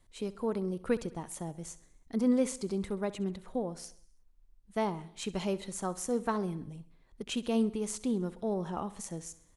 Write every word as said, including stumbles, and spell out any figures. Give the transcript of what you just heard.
She accordingly quitted that service, and enlisted into a regiment of horse. There she behaved herself so valiantly that she gained the esteem of all her officers,